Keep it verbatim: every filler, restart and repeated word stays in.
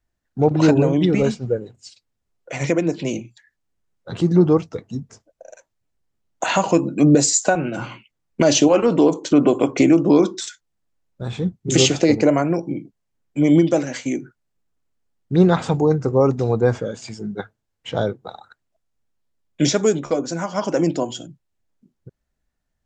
موبلي وخدنا ويمبي ويمبي. ودايسون دانيels. احنا كبرنا اتنين. اكيد له دورت اكيد. هاخد بس استنى. ماشي، هو له دورت له دورت اوكي له دورت. ماشي له مفيش دورت محتاج طبعا. الكلام عنه. م- مين بقى الاخير؟ مين احسن بوينت جارد مدافع السيزون ده؟ مش عارف بقى. مش هبوينت جارد، بس انا هاخد هاخد امين تومسون.